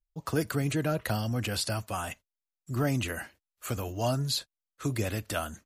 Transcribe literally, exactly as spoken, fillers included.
click Grainger dot com or just stop by. Grainger, for the ones who get it done.